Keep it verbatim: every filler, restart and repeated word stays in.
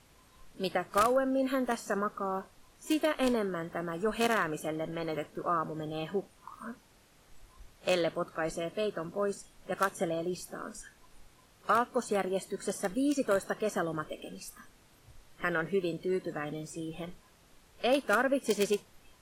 Mitä kauemmin hän tässä makaa, sitä enemmän tämä jo heräämiselle menetetty aamu menee hukkaan. Elle potkaisee peiton pois ja katselee listaansa. Aakkosjärjestyksessä viisitoista kesälomatekemistä. Hän on hyvin tyytyväinen siihen. Ei tarvitsisi sit...